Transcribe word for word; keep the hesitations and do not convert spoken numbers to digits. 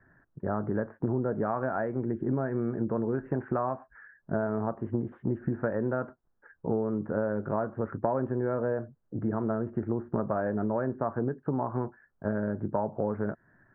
ja, die letzten hundert Jahre eigentlich immer im, im Dornröschenschlaf, äh, hat sich nicht, nicht viel verändert. Und äh, gerade zum Beispiel Bauingenieure, die haben dann richtig Lust, mal bei einer neuen Sache mitzumachen, äh, die Baubranche